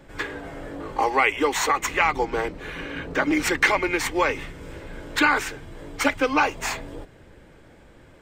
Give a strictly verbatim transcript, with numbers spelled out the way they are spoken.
All right, yo, Santiago, man. That means they're coming this way. Johnson, check the lights.